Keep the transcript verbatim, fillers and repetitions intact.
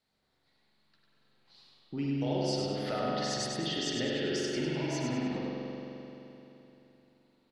We also found suspicious letters in his mail.